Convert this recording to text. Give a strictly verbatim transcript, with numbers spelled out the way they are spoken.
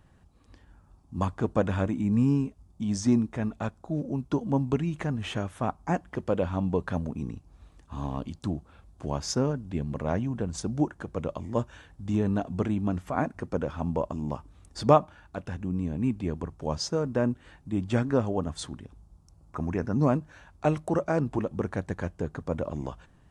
Maka pada hari ini, izinkan aku untuk memberikan syafaat kepada hamba kamu ini. Ha, itu puasa, dia merayu dan sebut kepada Allah, dia nak beri manfaat kepada hamba Allah. Sebab atas dunia ni dia berpuasa dan dia jaga hawa nafsu dia. Kemudian tuan-tuan, Al-Quran pula berkata-kata kepada Allah.